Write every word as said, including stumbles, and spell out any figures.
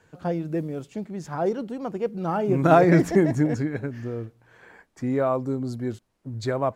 hayır demiyoruz. Çünkü biz hayrı duymadık, hep nair. Nair duyuyoruz, doğru. T'yi aldığımız bir cevap